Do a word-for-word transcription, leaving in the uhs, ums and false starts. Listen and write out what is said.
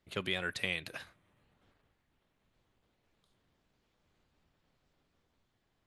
You'll be entertained.